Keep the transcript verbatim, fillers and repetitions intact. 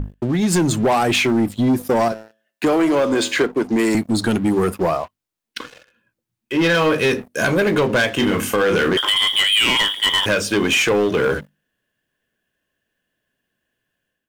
reasons why, Sharif, you thought going on this trip with me was going to be worthwhile. You know, it. I'm going to go back even further. It has to do with shoulder.